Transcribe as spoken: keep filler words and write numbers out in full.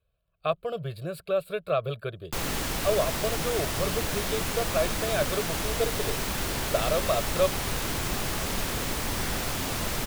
ଆପଣ ବିଜନେସ୍ କ୍ଲାସ୍‌ରେ ଟ୍ରାଭେଲ୍ କରିବେ, ଆଉ ଆପଣ ଯୋଉ ଓଭରବୁକ୍ ହେଇଯାଇଥିବା ଫ୍ଲାଇଟ୍ ପାଇଁ ଆଗରୁ ବୁକିଂ କରିଥିଲେ, ତା'ର ମାତ୍ର...